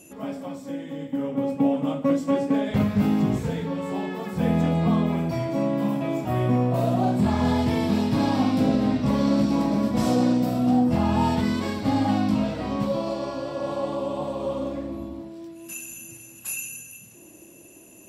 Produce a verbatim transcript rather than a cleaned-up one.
Christ our Savior was born on Christmas Day to save us all from Satan's power and evil on the street. Oh, tidings of God, oh, tidings of God,